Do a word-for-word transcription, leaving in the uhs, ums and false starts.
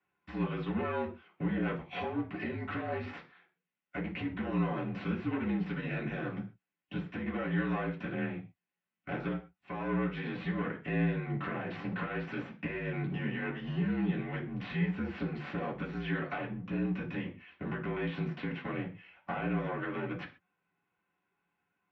Loves the world. We have hope in Christ. I could keep going on. So this is what it means to be in Him. Just think about your life today. As a follower of Jesus, you are in Christ, and Christ is in you. You have union with Jesus Himself. This is your identity. Remember Galatians two twenty. I no longer live. It's